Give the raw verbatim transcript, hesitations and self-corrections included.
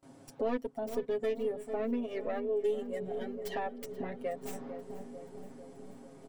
Explore the possibility of forming a rival league in the untapped markets.